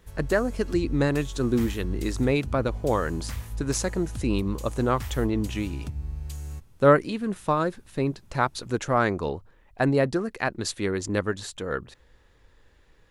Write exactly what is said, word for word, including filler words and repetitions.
A delicately managed allusion is made by the horns to the second theme of the Nocturne in G. There are even five faint taps of the triangle, and the idyllic atmosphere is never disturbed.